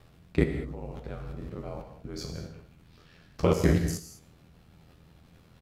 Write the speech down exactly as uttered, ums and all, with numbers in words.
gegen der die Bürgerlösungen. Trotzdem